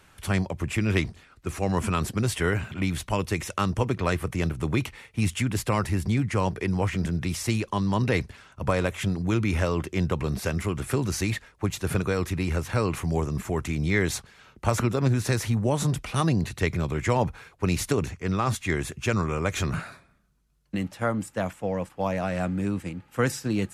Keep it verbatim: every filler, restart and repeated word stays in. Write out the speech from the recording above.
time opportunity. The former finance minister leaves politics and public life at the end of the week. He's due to start his new job in Washington D C on Monday. A by-election will be held in Dublin Central to fill the seat, which the Fine Gael T D has held for more than fourteen years. Paschal Donoghue says he wasn't planning to take another job when he stood in last year's general election. In terms, therefore, of why I am moving, firstly, it's